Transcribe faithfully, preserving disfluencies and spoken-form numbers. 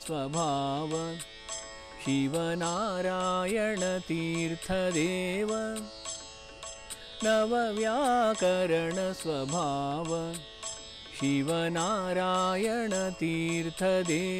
स्वभाव शिवनारायण तीर्थदेव नवव्याकरण स्वभाव शिवनारायण तीर्थदेव।